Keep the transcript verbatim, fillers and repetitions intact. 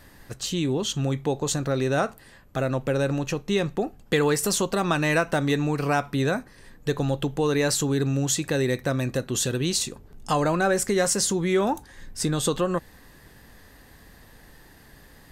archivos, muy pocos en realidad, para no perder mucho tiempo. Pero esta es otra manera también muy rápida de cómo tú podrías subir música directamente a tu servicio. Ahora, una vez que ya se subió, si nosotros no